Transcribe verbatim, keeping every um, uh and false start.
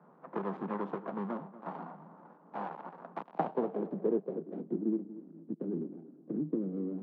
pero si no es el camino a, a, a todo lo que les interesa es vivir y salir.